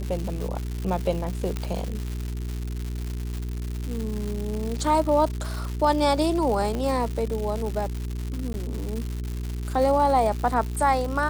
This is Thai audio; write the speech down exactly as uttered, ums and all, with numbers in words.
เป็นตำรวจมาเป็นนักสืบแทนอืมใช่เพราะว่าวันเนี้ยที่หนูไอเนี่ยไปดูหนูแบบเขาเรียกว่าอะไรอะประทับใจม